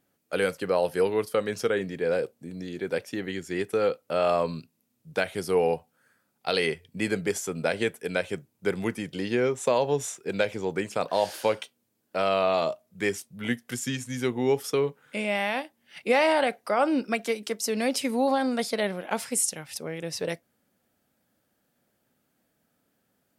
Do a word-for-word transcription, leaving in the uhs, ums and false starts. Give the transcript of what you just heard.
Allee, want ik heb al veel gehoord van mensen die in die, reda- in die redactie hebben gezeten, um, dat je zo... Allee, niet de beste dag hebt en dat je er moet iets liggen s'avonds en dat je zo denkt van, oh fuck, uh, dit lukt precies niet zo goed of zo. Ja, ja, ja dat kan. Maar ik, ik heb zo nooit het gevoel van dat je daarvoor afgestraft wordt. Dus dat...